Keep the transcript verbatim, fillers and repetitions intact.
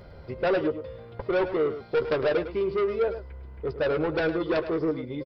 Yo creo que por tardar en quince días estaremos dando ya pues el inicio.